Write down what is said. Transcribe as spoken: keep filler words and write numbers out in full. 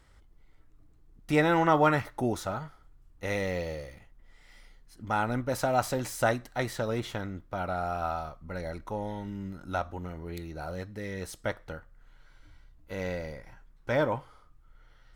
tienen una buena excusa. Eh, van a empezar a hacer site isolation para bregar con las vulnerabilidades de Spectre. Eh, pero